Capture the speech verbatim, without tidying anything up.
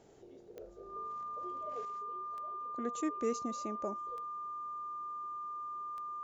включи песню симпл